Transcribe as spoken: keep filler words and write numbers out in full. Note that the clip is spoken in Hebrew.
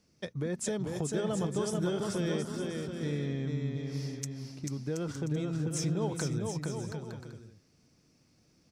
בעצם חודר למטוס דרך, כאילו דרך מין צינור כזה.